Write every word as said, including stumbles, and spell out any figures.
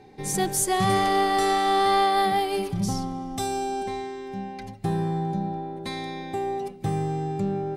subsides.